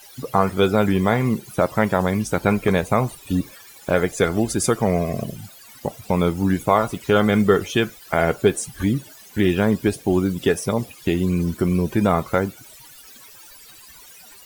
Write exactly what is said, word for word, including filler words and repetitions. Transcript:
en le faisant lui-même, ça prend quand même une certaine connaissance. Puis avec Cerveau, c'est ça qu'on bon, qu'on a voulu faire, c'est créer un membership à petit prix, puis les gens ils puissent poser des questions, puis qu'il y ait une communauté d'entraide.